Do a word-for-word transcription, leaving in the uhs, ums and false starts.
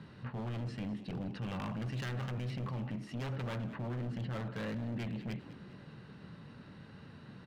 Polen sind die Unterlagen. Es ist einfach ein bisschen komplizierter, weil die Polen sich halt äh, wirklich mit